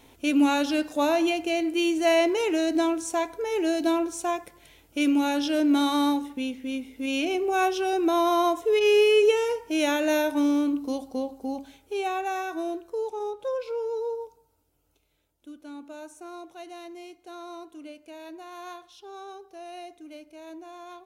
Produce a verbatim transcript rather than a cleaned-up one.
Et moi je croyais qu'elle disait « mets-le dans le sac, mets-le dans le sac ». Et moi je m'enfuis, fuis, fuis, et moi je m'enfuyais. Et à la ronde, cours, cours, cours, et à la ronde, courons toujours. Tout en passant près d'un étang, tous les canards chantaient, tous les canards